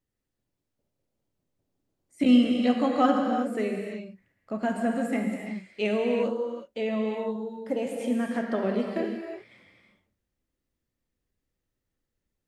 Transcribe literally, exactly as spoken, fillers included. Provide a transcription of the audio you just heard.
Sim, eu concordo com você. Concordo cem por cento. Eu, eu cresci na católica.